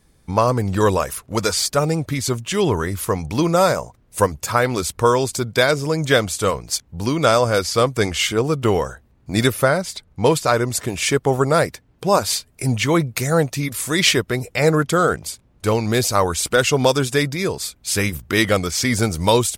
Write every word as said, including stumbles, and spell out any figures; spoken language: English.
Mom in your life with a stunning piece of jewelry from Blue Nile. From timeless pearls to dazzling gemstones, Blue Nile has something she'll adore. Need it fast? Most items can ship overnight. Plus, enjoy guaranteed free shipping and returns. Don't miss our special Mother's Day deals. Save big on the season's most